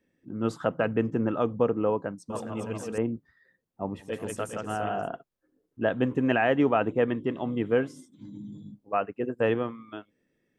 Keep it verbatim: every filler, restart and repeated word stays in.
النسخه بتاعت بنتن الاكبر اللي هو كان اسمها اومنيفيرس باين، او مش فاكر الصراحه اسمها، لا بنتن العادي، وبعد كده بنتن اومنيفيرس، وبعد كده تقريبا